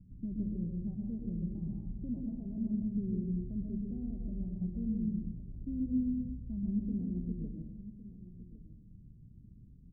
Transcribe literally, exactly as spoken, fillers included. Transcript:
ในตัวเองเพราะตัวเองหรือเปล่าที่หมอเข้าใจว่ามันคือเป็นทริกเกอร์เป็นแรงกระตุ้นที่มันทำให้คุณรู้สึกแบบ